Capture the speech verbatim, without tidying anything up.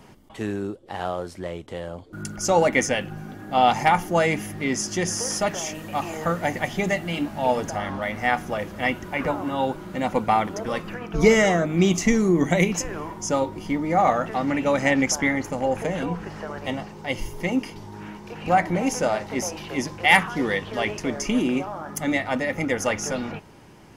Two hours later. So, like I said, uh, Half-Life is just such a hurt. I, I hear that name all the time, right? Half-Life, and I, I don't know enough about it to be like, yeah, me too, right? So here we are. I'm gonna go ahead and experience the whole thing, and I think Black Mesa is is accurate, like to a T. I mean, I, I think there's like some